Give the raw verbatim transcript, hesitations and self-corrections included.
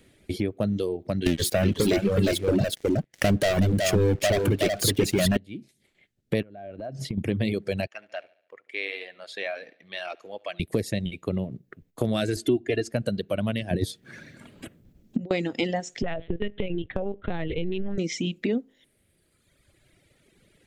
Cuando, cuando yo estaba en el colegio, en la escuela, en la escuela cantaban mucho para proyectos que hacían allí, pero la verdad siempre me dio pena cantar, porque, no sé, me daba como pánico escénico, ¿no? ¿Cómo haces tú que eres cantante para manejar eso? Bueno, en las clases de técnica vocal en mi municipio,